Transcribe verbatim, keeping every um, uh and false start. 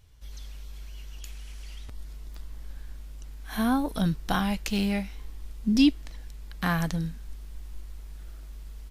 Haal een paar keer diep adem.